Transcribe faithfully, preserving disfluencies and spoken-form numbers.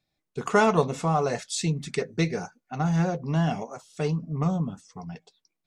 The crowd on the far left seemed to get bigger, and I heard now a faint murmur from it.